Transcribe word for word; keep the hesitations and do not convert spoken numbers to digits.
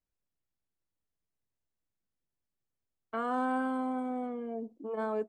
Ah, não, eu